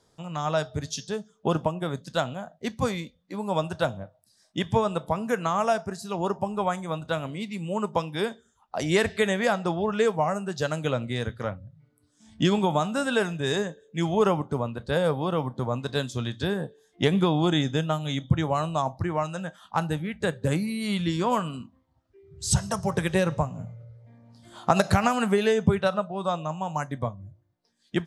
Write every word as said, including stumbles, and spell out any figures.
நாலாக பிரிச்சுட்டு ஒரு பங்கை விற்றுட்டாங்க. இப்போ இவங்க வந்துட்டாங்க. இப்போ அந்த பங்கு நாலாக பிரிச்சதில் ஒரு பங்கு வாங்கி வந்துட்டாங்க. மீதி மூணு பங்கு ஏற்கனவே அந்த ஊர்லேயே வாழ்ந்த ஜனங்கள் அங்கேயே இருக்கிறாங்க. இவங்க வந்ததுலேருந்து நீ ஊரை விட்டு வந்துட்ட ஊரை விட்டு வந்துட்டேன்னு சொல்லிட்டு எங்கள் ஊர் இது, நாங்கள் இப்படி வாழ்ந்தோம் அப்படி வாழ்ந்தோன்னு அந்த வீட்டை டெய்லியும் சண்டை போட்டுக்கிட்டே இருப்பாங்க. அந்த கணவன் வெளியே போயிட்டாருன்னா போதும் அந்த அம்மா மாட்டிப்பாங்க.